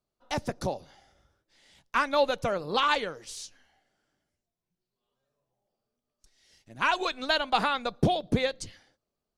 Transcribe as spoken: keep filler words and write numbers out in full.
ethical. I know that they're liars. And I wouldn't let them behind the pulpit